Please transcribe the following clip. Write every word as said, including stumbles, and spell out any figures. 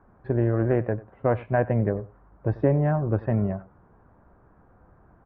related thrush nightingale, Leucaena leucaena.